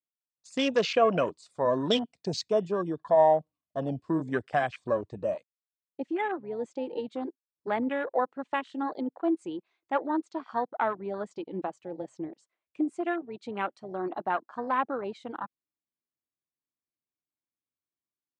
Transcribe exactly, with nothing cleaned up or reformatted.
See the show notes for a link to schedule your call and improve your cash flow today. If you're a real estate agent, lender, or professional in Quincy that wants to help our real estate investor listeners, consider reaching out to learn about collaboration opportunities.